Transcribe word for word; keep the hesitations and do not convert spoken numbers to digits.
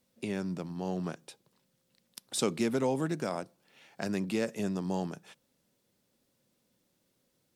in the moment. So give it over to God and then get in the moment.